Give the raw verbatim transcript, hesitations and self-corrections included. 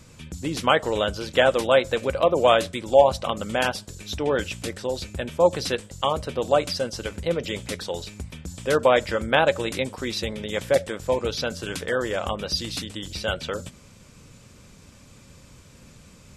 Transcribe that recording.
These microlenses gather light that would otherwise be lost on the masked storage pixels and focus it onto the light-sensitive imaging pixels, thereby dramatically increasing the effective photosensitive area on the C C D sensor.